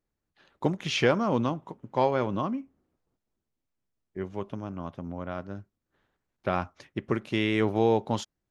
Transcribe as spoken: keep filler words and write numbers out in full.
Como que chama ou não? Qual é o nome? Eu vou tomar nota, morada. Tá. E porque eu vou